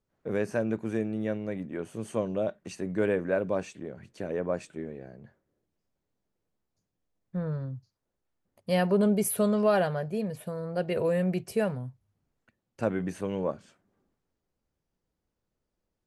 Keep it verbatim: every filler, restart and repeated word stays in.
Ve sen de kuzeninin yanına gidiyorsun. Sonra işte görevler başlıyor. Hikaye başlıyor yani. Hmm. Yani bunun bir sonu var ama değil mi? Sonunda bir oyun bitiyor mu? Tabii bir sonu var.